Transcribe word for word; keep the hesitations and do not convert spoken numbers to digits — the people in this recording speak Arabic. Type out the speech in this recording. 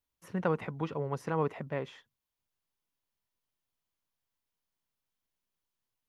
انت ما بتحبوش او ممثله ما بتحبهاش؟